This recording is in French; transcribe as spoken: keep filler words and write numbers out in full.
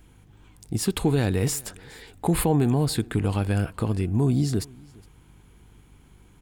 Ils se trouvaient à l'est, conformément à ce que leur avait accordé Moïse.